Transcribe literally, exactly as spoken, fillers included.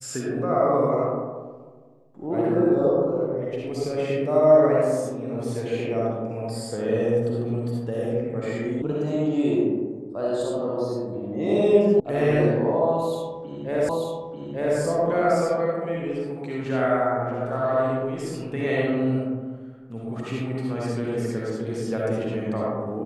Segunda aula Pô, lá. que Aí, legal, cara. aí, tipo, você vai chegar lá em cima, você vai chegar no ponto certo, tudo muito técnico, achei. Pretende fazer só para você comer mesmo, abrir um É, negócio, é, é só pra, só pra comer mesmo, porque eu já, já trabalhei com isso, não tem aí, eu não, não curti muito não a experiência, aquela experiência de atendimento ao